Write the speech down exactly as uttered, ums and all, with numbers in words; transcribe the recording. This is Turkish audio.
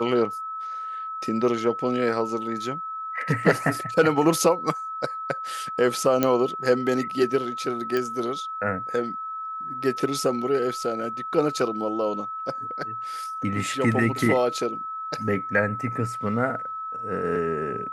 Hatırlıyorum. Tinder Japonya'yı hazırlayacağım. Bir tane bulursam efsane olur. Hem beni yedirir, içirir, gezdirir. Evet. Hem getirirsem buraya efsane. Dükkan açarım vallahi ona. Japon İlişkideki mutfağı açarım. beklenti kısmına e,